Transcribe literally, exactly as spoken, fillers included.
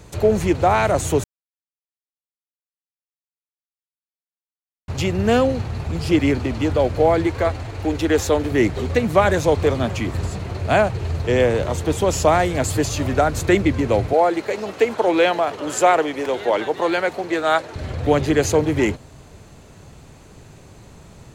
convidar a sociedade de não ingerir bebida alcoólica com direção de veículo. Tem várias alternativas, né? É, as pessoas saem, as festividades têm bebida alcoólica e não tem problema usar a bebida alcoólica. O problema é combinar com a direção de veículo.